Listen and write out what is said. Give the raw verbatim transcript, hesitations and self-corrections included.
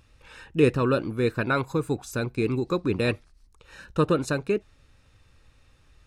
để thảo luận về khả năng khôi phục sáng kiến ngũ cốc Biển Đen. Thỏa thuận sáng kết